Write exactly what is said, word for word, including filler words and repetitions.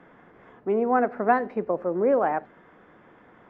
I mean, you want to prevent people from relapse.